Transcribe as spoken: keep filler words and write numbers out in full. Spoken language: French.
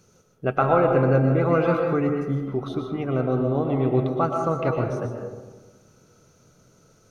La parole est à Madame Bérengère Poletti, pour soutenir l'amendement numéro trois cent quarante-sept.